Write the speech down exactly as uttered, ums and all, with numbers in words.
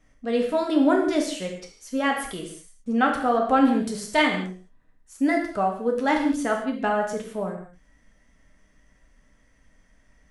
But if only one district, Sviatskis, did not call upon him to stand, Snetkov would let himself be balloted for.